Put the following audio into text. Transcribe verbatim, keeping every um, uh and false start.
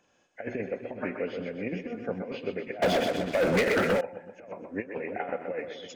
I think the party was an amusement for most of the guests, but Mister Norton felt really out of place.